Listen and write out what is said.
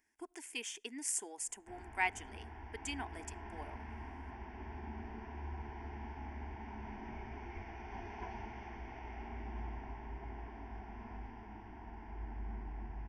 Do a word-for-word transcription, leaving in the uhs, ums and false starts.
Put the fish in the sauce to warm gradually, but do not let it boil.